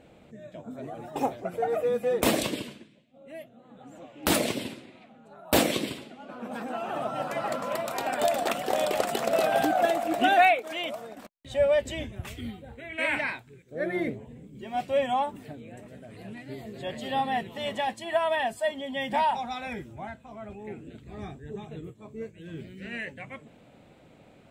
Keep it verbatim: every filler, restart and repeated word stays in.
谢伟基，对了，这么对喏，小鸡他们，这家鸡他们，谁人人他？套他嘞，我还套他了不？啊，别套，有个套边，嗯，哎，打吧。